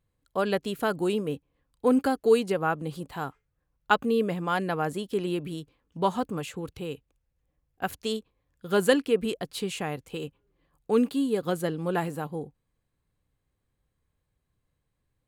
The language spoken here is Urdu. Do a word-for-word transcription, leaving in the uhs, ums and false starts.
اور لطیفہ گوئی میں ان کا کوئی جواب نہیں تھا اپنی مہمان نوازی کے لیے بھی بہت مشہور تھے افتی غزل کے بھی اچھے شاعر تھے ان کی یہ غزل ملاحظہ ہو